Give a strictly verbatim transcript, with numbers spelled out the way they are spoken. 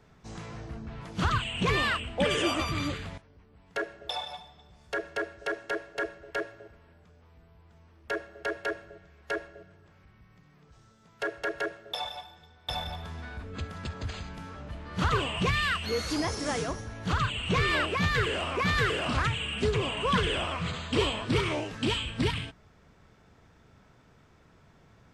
行きますわよ。